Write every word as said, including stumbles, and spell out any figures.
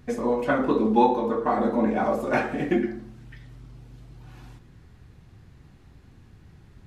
So I'm trying to put the bulk of the product on the outside.